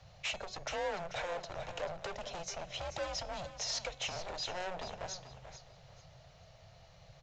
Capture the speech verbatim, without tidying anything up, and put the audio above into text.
She got a drawing pad and began dedicating a few days a week to sketching her surroundings.